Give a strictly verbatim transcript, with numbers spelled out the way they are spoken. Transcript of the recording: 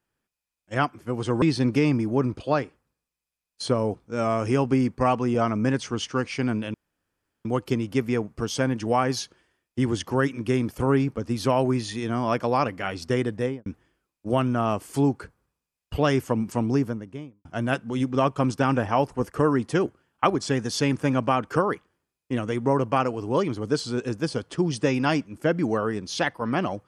Yeah, if it was a reason game, he wouldn't play. So uh, he'll be probably on a minutes restriction. And, and what can he give you percentage-wise? He was great in game three, but he's always, you know, like a lot of guys, day-to-day. And one uh, fluke play from, from leaving the game. And that, that comes down to health with Curry, too. I would say the same thing about Curry. You know, they wrote about it with Williams, but this is a, is this a Tuesday night in February in Sacramento